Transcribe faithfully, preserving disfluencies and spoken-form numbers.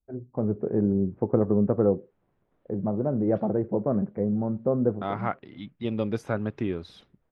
el concepto, el foco de la pregunta, pero es más grande. Y aparte hay fotones, que hay un montón de fotones. Ajá, ¿y, y en dónde están metidos?